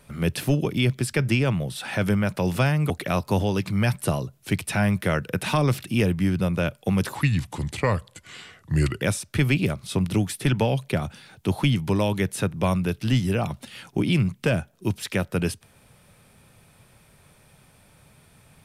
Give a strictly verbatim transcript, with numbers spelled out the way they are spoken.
Med två episka demos, Heavy Metal Vanguard och Alcoholic Metal, fick Tankard ett halvt erbjudande om ett skivkontrakt med S P V som drogs tillbaka då skivbolaget sett bandet lira och inte uppskattades.